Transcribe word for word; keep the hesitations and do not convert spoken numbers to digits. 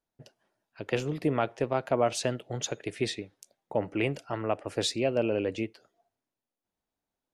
Aquest últim acte va acabar sent un sacrifici, complint amb la profecia de l'elegit.